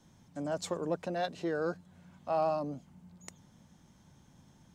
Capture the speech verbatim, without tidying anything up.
and that's what we're looking at here. Um,